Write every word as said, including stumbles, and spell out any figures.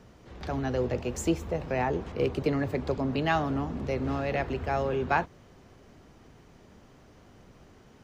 Una deuda que existe, es real, eh, que tiene un efecto combinado, ¿no?, de no haber aplicado el V A T.